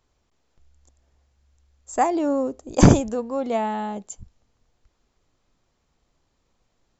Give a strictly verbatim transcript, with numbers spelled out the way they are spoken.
салют я иду гулять